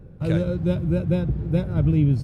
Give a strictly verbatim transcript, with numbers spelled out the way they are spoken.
Okay. Uh, that, that, that, that, I believe, is